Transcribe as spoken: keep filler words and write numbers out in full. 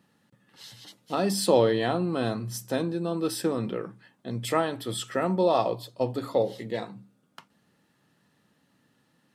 I saw a young man standing on the cylinder and trying to scramble out of the hole again.